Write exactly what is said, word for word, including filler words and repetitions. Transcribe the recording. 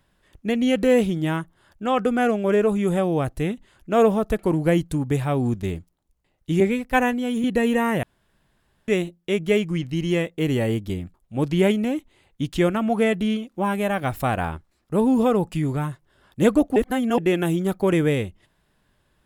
Nĩ niĩ ndĩ hinya, no ndũme rũng'ũrĩ rũhiũhe ũũ atĩ no rũhote kũruga itumbĩ hau thĩ. Igĩgĩkarania ihinda iraya, ĩngĩaiguithirie ĩrĩa ĩngĩ. Mũthia-inĩ ikĩona mũgendi wageraga bara. Rũhuho rũkiuga, nĩ ngũkuĩra ino ndĩ na hinya kũrĩ we.